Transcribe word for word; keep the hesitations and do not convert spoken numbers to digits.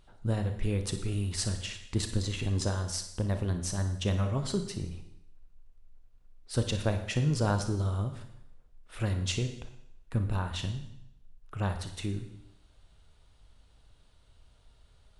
There appear to be such dispositions as benevolence and generosity, such affections as love, friendship, compassion, gratitude.